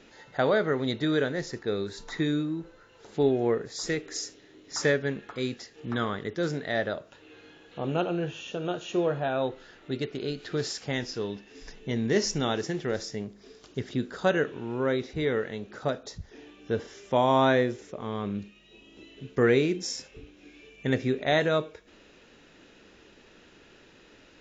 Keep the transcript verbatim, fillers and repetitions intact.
However, when you do it on this, it goes two, four, six, seven, eight, nine. It doesn't add up. I'm not under, I'm not sure how we get the eight twists cancelled. In this knot, it's interesting. If you cut it right here and cut the five um, braids, and if you add up